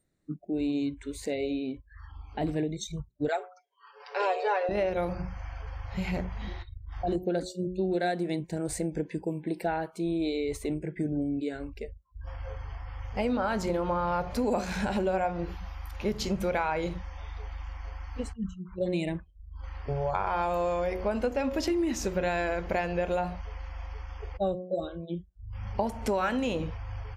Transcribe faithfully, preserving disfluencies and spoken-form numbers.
in cui tu sei a livello di cintura. Ah, già, è vero. Con la cintura diventano sempre più complicati e sempre più lunghi anche. Eh, immagino, ma tu allora che cintura hai? Io sono cintura nera. Wow, e quanto tempo ci hai messo per prenderla? Otto anni. Otto anni?